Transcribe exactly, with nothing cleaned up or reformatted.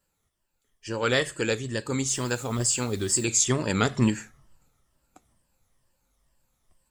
Je relève que l'avis de la commission d'information et de sélection est maintenu.